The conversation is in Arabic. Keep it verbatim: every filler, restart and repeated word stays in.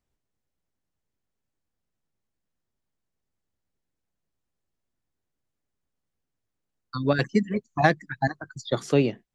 هو اكيد عيد حياتك حياتك الشخصيه.